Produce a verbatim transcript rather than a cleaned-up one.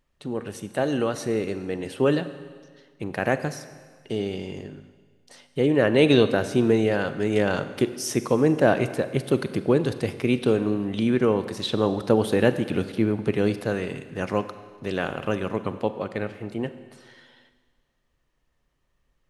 último recital lo hace en Venezuela, en Caracas. eh, y hay una anécdota así media, media, que se comenta, esta- esto que te cuento está escrito en un libro que se llama Gustavo Cerati, que lo escribe un periodista de, de rock, de la radio Rock and Pop acá en Argentina.